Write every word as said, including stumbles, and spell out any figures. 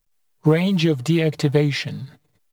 Range of deactivation.